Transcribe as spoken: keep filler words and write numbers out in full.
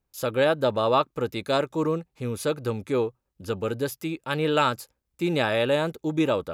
सगळ्या दबावाक प्रतिकार करून हिंसक धमक्यो, जबरदस्ती आनी लांच ती न्यायालयांत उबी रावता.